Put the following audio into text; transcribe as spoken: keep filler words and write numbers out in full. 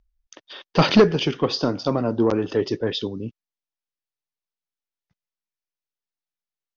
Taħt l-ebda ċirkostanza ma ngħadduha lil terzi persuni.